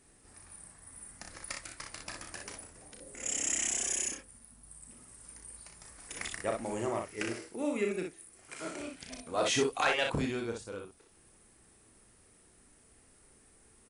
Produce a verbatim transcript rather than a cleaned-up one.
Yapma, oynama. Elini... Uuu yemin. Bak şu ayna kuyruğu gösterelim.